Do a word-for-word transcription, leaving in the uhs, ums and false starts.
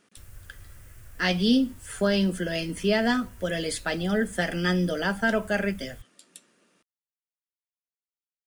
Allí fue influenciada por el español Fernando Lázaro Carreter.